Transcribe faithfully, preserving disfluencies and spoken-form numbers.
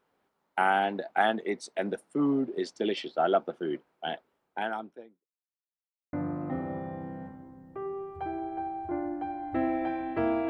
and and it's and the food is delicious. I love the food, right? And I'm thinking.